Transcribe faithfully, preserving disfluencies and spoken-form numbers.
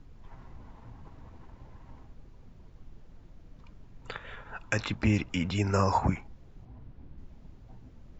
а теперь иди нахуй